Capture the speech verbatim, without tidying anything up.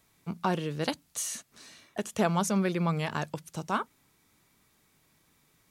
arverett, et tema som veldig mange er opptatt av.